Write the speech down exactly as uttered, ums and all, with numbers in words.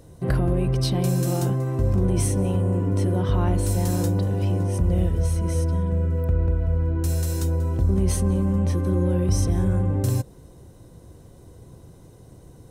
echoic chamber, listening to the high sound of his nervous system, listening to the low sound